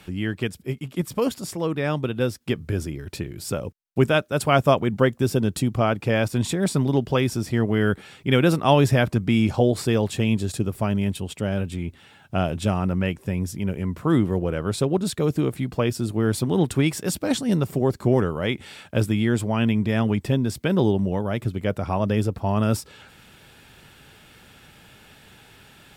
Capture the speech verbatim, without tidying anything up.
The year gets, it, it's supposed to slow down, but it does get busier too. So with that, that's why I thought we'd break this into two podcasts and share some little places here where, you know, it doesn't always have to be wholesale changes to the financial strategy, uh, John, to make things, you know, improve or whatever. So we'll just go through a few places where some little tweaks, especially in the fourth quarter, right? As the year's winding down, we tend to spend a little more, right? Because we got the holidays upon us.